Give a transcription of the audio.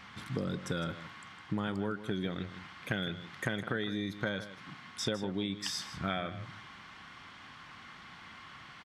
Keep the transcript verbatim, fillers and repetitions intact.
but uh, my work has gone kind of kind of crazy these past several weeks. Uh,